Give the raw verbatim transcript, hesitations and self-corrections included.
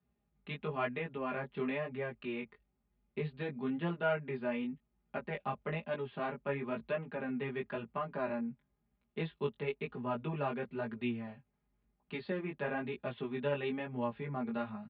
ਕਿ ਤੁਹਾਡੇ ਦੁਆਰਾ ਚੁਣਿਆ ਗਿਆ ਕੇਕ, ਇਸ ਦੇ ਗੁੰਝਲਦਾਰ ਡਿਜ਼ਾਈਨ ਅਤੇ ਆਪਣੇ ਅਨੁਸਾਰ ਪਰਿਵਰਤਨ ਕਰਨ ਦੇ ਵਿਕਲਪਾਂ ਕਾਰਨ ਇਸ ਉੱਤੇ ਇੱਕ ਵਾਧੂ ਲਾਗਤ ਲੱਗਦੀ ਹੈ। ਕਿਸੇ ਵੀ ਤਰ੍ਹਾਂ ਦੀ ਅਸੁਵਿਧਾ ਲਈ ਮੈਂ ਮੁਆਫ਼ੀ ਮੰਗਦਾ ਹਾਂ।